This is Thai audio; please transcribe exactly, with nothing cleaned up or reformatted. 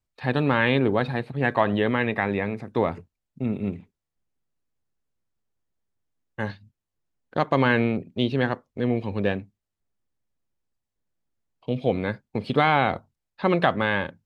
ใช้ต้นไม้หรือว่าใช้ทรัพยากรเยอะมากในการเลี้ยงสักตัวอืมอืมอ่ะก็ประมาณนี้ใช่ไหมครับในมุมของคุณแดนของผมนะผมคิดว่าถ้ามันกลับมา